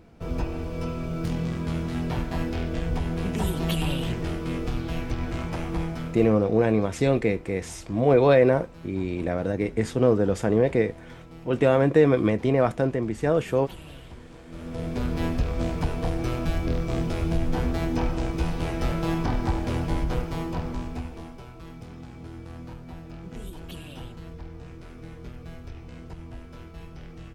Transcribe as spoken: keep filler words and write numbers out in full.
Tiene una, una animación que, que es muy buena y la verdad que es uno de los animes que últimamente me, me tiene bastante enviciado. Yo